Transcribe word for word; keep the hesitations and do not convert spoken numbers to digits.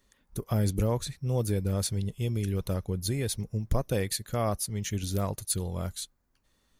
Tu aizbrauksi, nodziedāsi viņa iemīļotāko dziesmu un pateiksi, kāds viņš ir zelta cilvēks.